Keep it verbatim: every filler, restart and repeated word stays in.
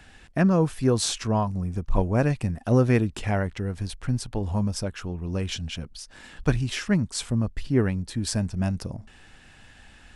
M O feels strongly the poetic and elevated character of his principal homosexual relationships, but he shrinks from appearing too sentimental.